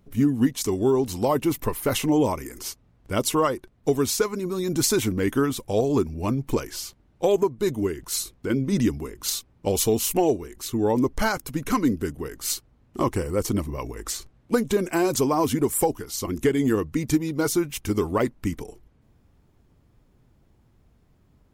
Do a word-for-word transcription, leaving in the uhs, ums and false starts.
you reach the world's largest professional audience. That's right. Over seventy million decision makers all in one place. All the big wigs, then medium wigs. Also small wigs who are on the path to becoming big wigs. Okay, that's enough about wigs. LinkedIn Ads allows you to focus on getting your B two B message to the right people.